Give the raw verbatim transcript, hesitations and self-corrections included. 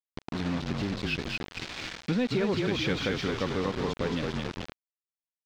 девяносто девять и шесть. Вы знаете, я вот что сейчас хочу какой вопрос поднять.